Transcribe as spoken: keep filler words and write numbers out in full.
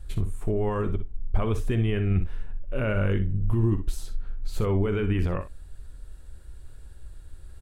for the Palestinian uh, groups. So whether these are